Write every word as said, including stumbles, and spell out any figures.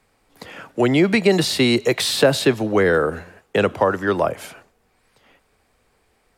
When you begin to see excessive wear in a part of your life,